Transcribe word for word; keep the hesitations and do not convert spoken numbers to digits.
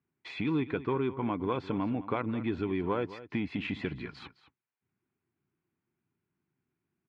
силой которой помогла самому Карнеги завоевать тысячи сердец.